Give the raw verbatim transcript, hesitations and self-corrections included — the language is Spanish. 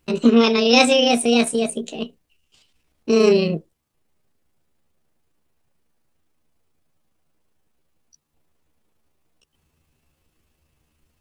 Bueno, yo ya sé que soy así, así que... mm,